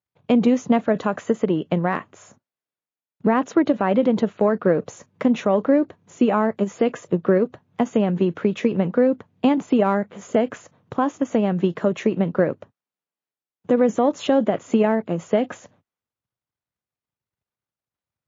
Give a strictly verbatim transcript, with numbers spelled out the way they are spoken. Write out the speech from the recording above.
Induced nephrotoxicity in rats. Rats were divided into four groups: control group, C R six group, S A M V pretreatment group, and C R six plus S A M V co-treatment group. The results showed that C R six